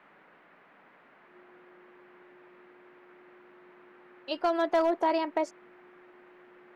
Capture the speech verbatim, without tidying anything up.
¿Y cómo te gustaría empezar?